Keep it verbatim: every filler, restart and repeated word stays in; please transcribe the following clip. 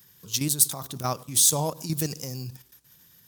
Jesus talked about, you saw even in